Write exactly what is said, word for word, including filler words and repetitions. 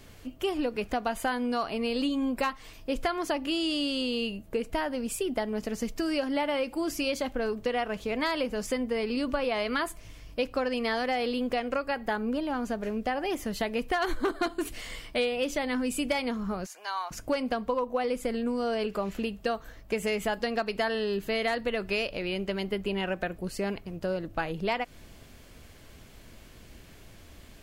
qué es lo que está pasando en el Inca. Estamos aquí, que está de visita en nuestros estudios, Lara De Cusi. Ella es productora regional, es docente del I U P A y además es coordinadora del Inca en Roca. También le vamos a preguntar de eso, ya que estamos. eh, ella nos visita y nos, nos cuenta un poco cuál es el nudo del conflicto que se desató en Capital Federal, pero que evidentemente tiene repercusión en todo el país. Lara.